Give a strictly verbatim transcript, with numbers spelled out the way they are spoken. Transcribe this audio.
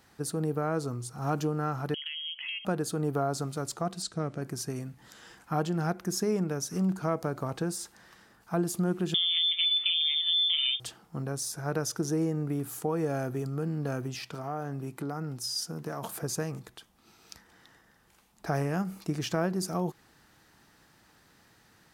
des Universums. Arjuna hat den Körper des Universums als Gotteskörper gesehen. Arjuna hat gesehen, dass im Körper Gottes alles Mögliche ist. Und das hat das gesehen wie Feuer, wie Münder, wie Strahlen, wie Glanz, der auch versenkt. Daher, die Gestalt ist auch